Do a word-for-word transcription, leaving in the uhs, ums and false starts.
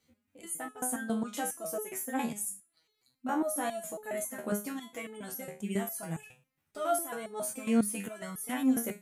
están pasando muchas cosas extrañas. Vamos a enfocar esta cuestión en términos de actividad solar. Todos sabemos que hay un ciclo de once años de